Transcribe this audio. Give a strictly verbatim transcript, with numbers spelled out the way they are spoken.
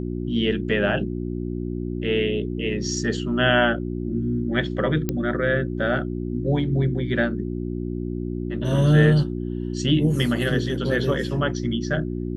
y el pedal eh, es, es una, un, un sprocket, como una rueda dentada muy, muy, muy grande. Ah, Entonces, sí, me uff, imagino que sí sí. sé Entonces cuál eso, es. eso maximiza